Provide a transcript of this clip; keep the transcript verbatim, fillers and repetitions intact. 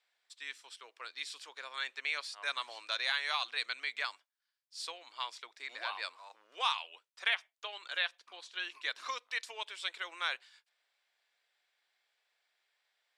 Styr får slå på den. Det är så tråkigt att han inte är med oss ja. denna måndag. Det är han ju aldrig. Men Myggan, som han slog till i wow. helgen. Wow! tretton rätt på stryket. sjuttiotvå tusen kronor.